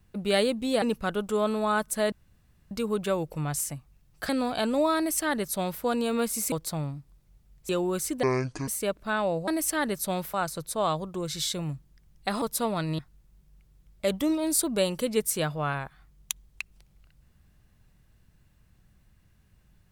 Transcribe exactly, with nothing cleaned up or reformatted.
Beaeɛ bi a nipa dodoɔ no ata di hɔ dwa wɔ Kumase. Kano ɛno ara ne sɛ adetɔnfoɔ nneɛma sisi wɔtɔn. Yɛwɔ si dan kɛseɛ paa wɔ hɔ ne sɛ adetɔnfoɔ asɔtɔ ahodoɔ hyehyɛ mu. Ɛhɔ tɔ wɔn nneɛma. Ɛdum nso bɛn kegye tia hɔ ara.